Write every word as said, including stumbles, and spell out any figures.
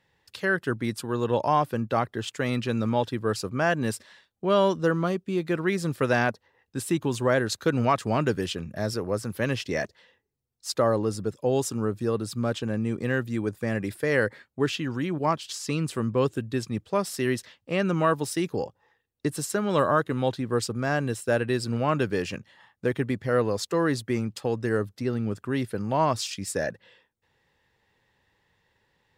character beats were a little off in Doctor Strange and the Multiverse of Madness, well, there might be a good reason for that. The sequel's writers couldn't watch WandaVision, as it wasn't finished yet. Star Elizabeth Olsen revealed as much in a new interview with Vanity Fair, where she re-watched scenes from both the Disney Plus series and the Marvel sequel. It's a similar arc in Multiverse of Madness that it is in WandaVision. There could be parallel stories being told there of dealing with grief and loss, she said.